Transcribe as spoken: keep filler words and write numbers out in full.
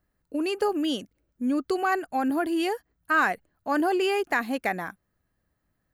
ᱩᱱᱤ ᱫᱚ ᱢᱤᱫ ᱧᱩᱛᱩᱢᱟᱱ ᱚᱱᱚᱬᱦᱤᱭᱟᱹ ᱟᱨ ᱚᱱᱚᱞᱤᱭᱟᱹᱭ ᱛᱟᱦᱮᱸ ᱠᱟᱱᱟ ᱾